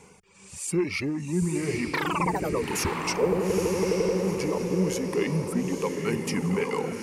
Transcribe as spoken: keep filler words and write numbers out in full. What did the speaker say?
C G M R produzione, onde a música é infinitamente melhor.